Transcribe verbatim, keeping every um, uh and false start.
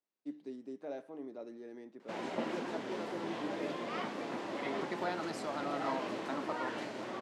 Dei, dei telefoni mi dà degli elementi per perché poi hanno messo hanno, hanno, hanno fatto